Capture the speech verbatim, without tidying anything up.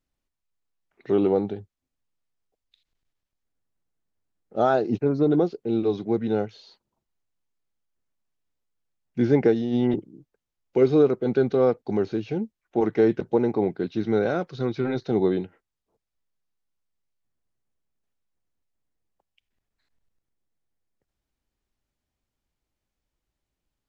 relevante. Ah, ¿y sabes dónde más? En los webinars. Dicen que ahí, por eso de repente entro a conversation, porque ahí te ponen como que el chisme de, ah, pues anunciaron esto en el webinar.